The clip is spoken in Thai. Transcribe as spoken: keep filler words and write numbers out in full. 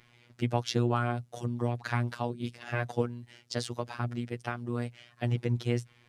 พี่บอกเชื่อว่าคนรอบข้างเขาอีกห้าคนจะสุขภาพดีไปตามด้วยอันนี้เป็นเคส